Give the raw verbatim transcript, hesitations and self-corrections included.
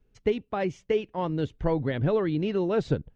state by state on this program. Hillary, you need to listen.